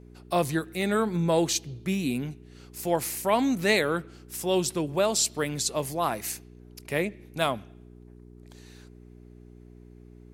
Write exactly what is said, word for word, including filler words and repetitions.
of your innermost being, for from there flows the well springs of life. Okay? Now,